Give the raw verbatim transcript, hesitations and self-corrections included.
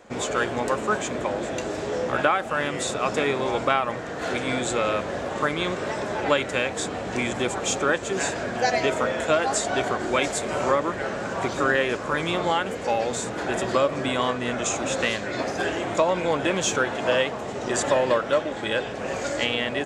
Demonstrate one of our friction coils. Our diaphragms, I'll tell you a little about them. We use uh, premium latex. We use different stretches, different cuts, different weights of rubber to create a premium line of coils that's above and beyond the industry standard. The coil I'm going to demonstrate today is called our double bit, and it's